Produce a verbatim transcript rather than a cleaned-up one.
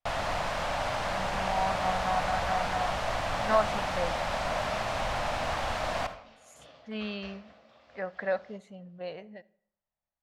No, no, no, no, no, no, sí creo. Sí, yo creo que cien veces.